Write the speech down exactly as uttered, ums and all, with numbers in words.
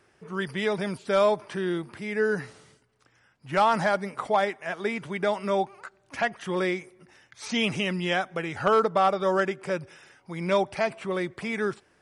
revealed himself to Peter. John hadn't quite, at least we don't know textually, seen him yet, but he heard about it already because we know textually Peter